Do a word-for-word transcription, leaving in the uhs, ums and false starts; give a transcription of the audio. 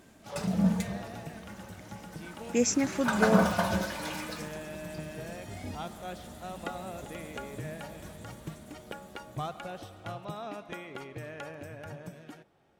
песня футбол.